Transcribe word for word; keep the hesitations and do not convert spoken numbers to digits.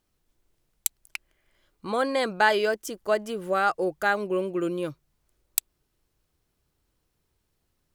Mon bayo ti Cote d'Ivoire oka ngurung-ngurung nio.